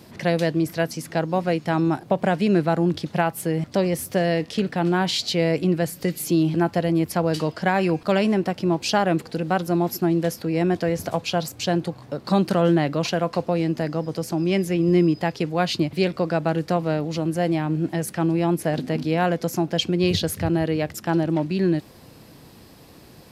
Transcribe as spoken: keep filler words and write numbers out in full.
Krajowej Administracji Skarbowej. Tam poprawimy warunki pracy. To jest kilkanaście inwestycji na terenie całego kraju. Kolejnym takim obszarem, w który bardzo mocno inwestujemy, to jest obszar sprzętu kontrolnego, szeroko pojętego, bo to są między innymi takie właśnie wielkogabarytowe urządzenia skanujące R T G, ale to są też mniejsze skanery jak skaner mobilny.